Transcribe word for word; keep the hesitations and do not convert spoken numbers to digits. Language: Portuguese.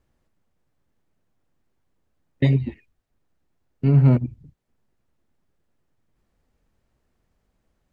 Entendi. Uhum.